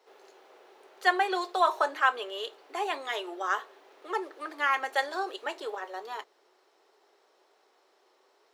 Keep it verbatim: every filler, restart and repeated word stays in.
จะไม่รู้ตัวคนทำอย่างนี้ได้ยังไงวะมันมันงานมันจะเริ่มอีกไม่กี่วันแล้วเนี่ย